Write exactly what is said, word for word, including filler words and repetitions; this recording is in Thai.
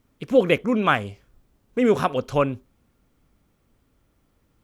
ไอ้พวกเด็กรุ่นใหม่ไม่มีความอดทน